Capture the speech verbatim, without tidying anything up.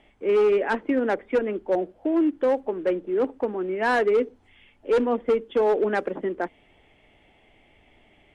Eh, ha sido una acción en conjunto con veintidós comunidades. Hemos hecho una presentación